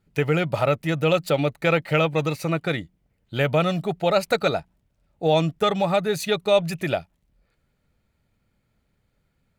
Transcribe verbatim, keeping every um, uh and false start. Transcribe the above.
ଯେତେବେଳେ ଭାରତୀୟ ଦଳ ଚମତ୍କାର ଖେଳ ପ୍ରଦର୍ଶନ କରି ଲେବାନନକୁ ପରାସ୍ତ କଲା ଓ ଅନ୍ତର୍ମହାଦେଶୀୟ କପ୍ ଜିତିଲା।